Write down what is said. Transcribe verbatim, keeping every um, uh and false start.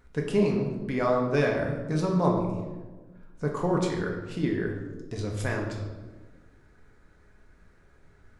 The king, beyond there, is a mummy. The courtier, here, is a phantom.